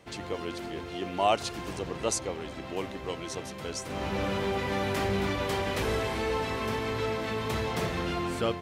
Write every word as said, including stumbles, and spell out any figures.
अच्छी कवरेज की है, ये मार्च की तो ज़बरदस्त कवरेज थी, बॉल की प्रॉब्लम सबसे बेस्ट थी। सब